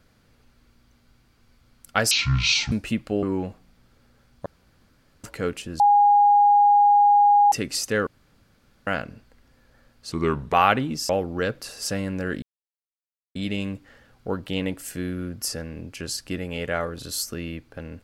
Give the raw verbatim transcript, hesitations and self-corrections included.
I see some people who are coaches take steroids, so their bodies all ripped, saying they're eating organic foods and just getting eight hours of sleep, and